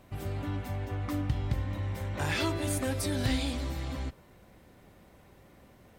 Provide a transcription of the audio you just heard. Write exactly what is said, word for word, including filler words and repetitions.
I hope it's not too late.